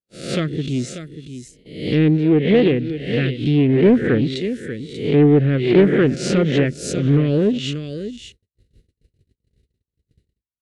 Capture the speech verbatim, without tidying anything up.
Socrates. Socrates. And you admitted that being different, they would have different subjects of knowledge.